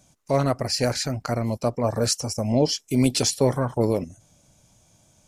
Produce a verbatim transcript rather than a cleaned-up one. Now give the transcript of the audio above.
Poden apreciar-se encara notables restes de murs i mitges torres rodones.